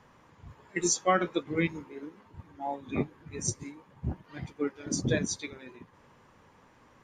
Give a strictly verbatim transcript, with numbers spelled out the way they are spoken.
It is part of the Greenville-Mauldin, Easley Metropolitan Statistical Area.